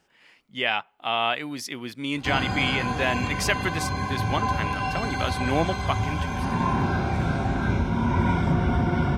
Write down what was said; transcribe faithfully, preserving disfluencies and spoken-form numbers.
Yeah, uh, it was it was me and Johnny B, and then except for this this one time that I'm telling you about, it was normal fucking Tuesday.